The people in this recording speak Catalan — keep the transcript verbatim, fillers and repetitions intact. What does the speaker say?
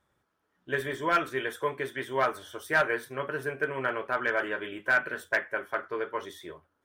Les visuals i les conques visuals associades no presenten una notable variabilitat respecte al factor de posició.